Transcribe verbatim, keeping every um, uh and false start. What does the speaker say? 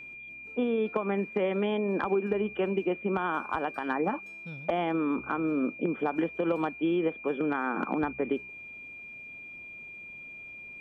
i comencem en... Avui el dediquem, diguéssim, a, a la canalla, mm. eh, amb Inflables tot el matí i després una, una pel·lícula.